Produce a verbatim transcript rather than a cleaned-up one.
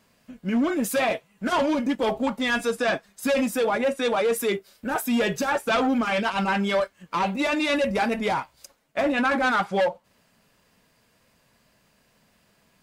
me who say no who di koku tin answer say ni say why say why say na see ye just a woman na anane ade ne ne dia ne dia enya na Ghana for